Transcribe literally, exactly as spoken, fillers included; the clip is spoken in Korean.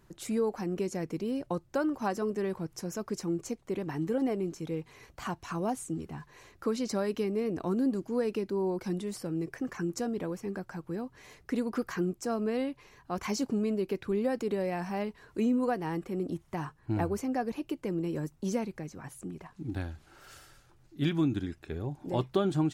주요 관계자들이 어떤 과정들을 거쳐서 그 정책들을 만들어내는지를 다 봐왔습니다. 그것이 저에게는 어느 누구에게도 견줄 수 없는 큰 강점이라고 생각하고요. 그리고 그 강점을 다시 국민들께 돌려드려야 할 의무가 나한테는 있다라고 음. 생각을 했기 때문에 이 자리까지 왔습니다. 네. 일 분 드릴게요. 네. 어떤 정치